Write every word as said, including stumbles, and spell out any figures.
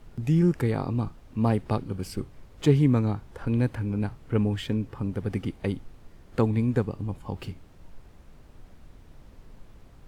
ꯗꯤꯜ ꯀꯌꯥ ꯑꯃ ꯃꯥꯏ ꯄꯥꯛꯂꯕꯁꯨ ꯆꯍꯤ ꯃꯉꯥ ꯊꯪꯅ-ꯊꯪꯅꯅ ꯄ꯭ꯔꯃꯣꯁꯟ ꯐꯪꯗꯕꯗꯒꯤ ꯑꯩ ꯇꯧꯅꯤꯡꯗꯕ ꯑꯃ ꯐꯥꯎꯈꯤ꯫